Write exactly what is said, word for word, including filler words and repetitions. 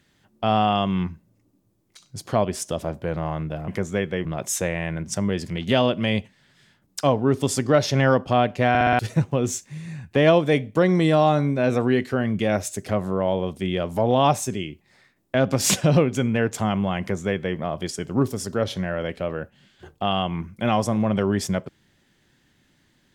Um, there's probably stuff I've been on them because they, they're not saying, and somebody's going to yell at me. Oh, Ruthless Aggression Era podcast. It was, they, oh, they bring me on as a reoccurring guest to cover all of the uh, Velocity episodes in their timeline because they, they obviously the Ruthless Aggression Era they cover. Um, and I was on one of their recent episodes.